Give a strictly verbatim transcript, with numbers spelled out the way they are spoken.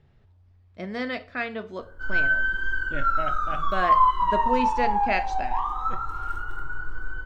And then it kind of looked planted. But the police didn't catch that.